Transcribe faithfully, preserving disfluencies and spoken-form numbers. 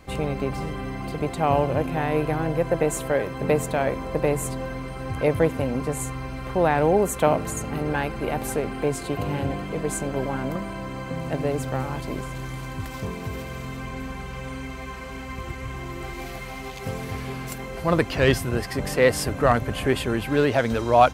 Opportunity to, to be told, okay, go and get the best fruit, the best oak, the best everything. Just pull out all the stops and make the absolute best you can of every single one of these varieties. One of the keys to the success of growing Patricia is really having the right